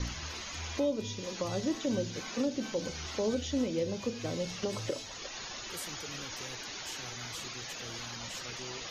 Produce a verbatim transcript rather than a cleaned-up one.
Površinu baze ćemo izračunati pomoću površine jednakostranačnog trokutnika.